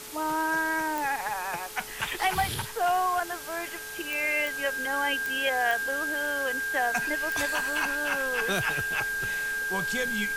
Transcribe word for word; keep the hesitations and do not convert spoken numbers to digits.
Mark, I'm like so on the verge of tears. You have no idea. Boo-hoo and stuff. Sniffle, sniffle, boo-hoo. Well, Kim, you,